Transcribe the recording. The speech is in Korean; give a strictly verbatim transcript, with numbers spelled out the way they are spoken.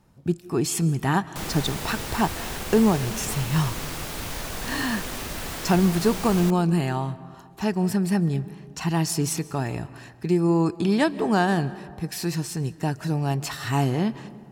믿고 있습니다. 저 좀 팍팍 응원해주세요. 저는 무조건 응원해요. 팔공삼삼 님 잘할 수 있을 거예요. 그리고 일 년 동안 백수셨으니까 그동안 잘